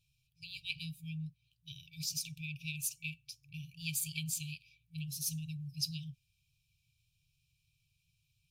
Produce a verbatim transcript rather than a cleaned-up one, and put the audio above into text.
who you might know from uh, our sister podcast at uh, E S C Insight, and also some other work as well.